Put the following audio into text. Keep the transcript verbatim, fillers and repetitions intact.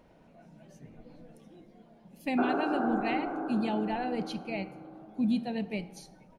Femada de burret i llaurada de xiquet, collita de pets.